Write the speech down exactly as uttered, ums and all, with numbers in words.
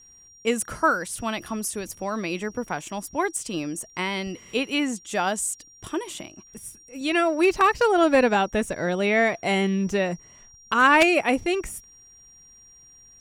is cursed when it comes to its four major professional sports teams, and it is just punishing. You know, we talked a little bit about this earlier, and uh, I I think